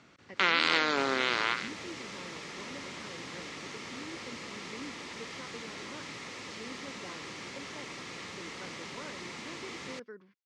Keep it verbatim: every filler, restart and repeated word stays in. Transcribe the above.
Delivered